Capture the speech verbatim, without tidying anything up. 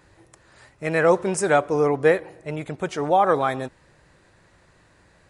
And it opens it up a little bit, and you can put your water line in.